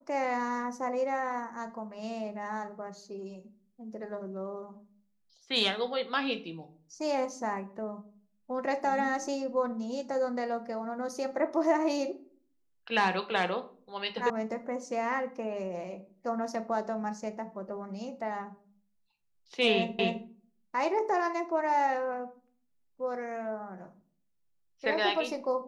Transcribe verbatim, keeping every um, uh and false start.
que a salir a, a comer, algo así, entre los dos. Sí, algo muy más íntimo. Sí, exacto. Un restaurante Ujú. así bonito donde lo que uno no siempre pueda ir. Claro, claro, un momento Un especial. momento especial que, que uno se pueda tomar ciertas fotos bonitas. Sí, Eh, hay restaurantes por, ah, por, ah, creo cerca que de por aquí. cinco,